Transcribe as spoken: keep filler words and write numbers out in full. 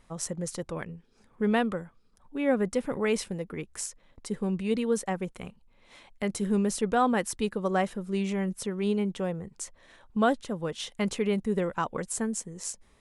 said Mister Thornton. "Remember, we are of a different race from the Greeks, to whom beauty was everything, and to whom Mister Bell might speak of a life of leisure and serene enjoyment, much of which entered in through their outward senses.